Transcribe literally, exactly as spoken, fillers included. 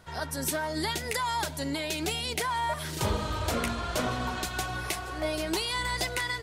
어떤 설렘도 어떤 의미도 내게 미안하지만